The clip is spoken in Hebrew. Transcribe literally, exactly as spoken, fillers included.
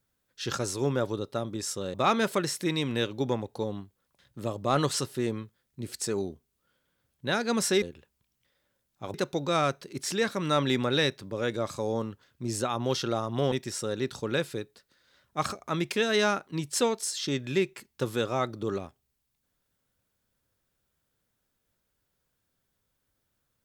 שחזרו מעבודתם בישראל. ארבעה מהפלסטינים נהרגו במקום, וארבעה נוספים נפצעו. נהג המשאית. הרבית הפוגעת הצליח אמנם להימלט ברגע האחרון מזעמו של ההמון ישראלית חולפת, אך המקרה היה ניצוץ שהדליק תבערה גדולה.